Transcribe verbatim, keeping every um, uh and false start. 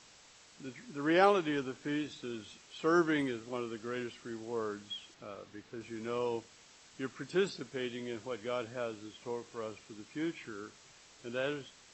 The, the reality of the feast is serving is one of the greatest rewards uh, because you know you're participating in what God has in store for us for the future, and that is